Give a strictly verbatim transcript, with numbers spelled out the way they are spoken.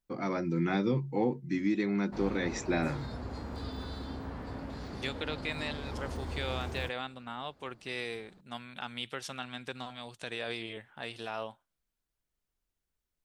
abandonado o vivir en una torre aislada? Yo creo que en el refugio antiaéreo abandonado porque no, a mí personalmente no me gustaría vivir aislado.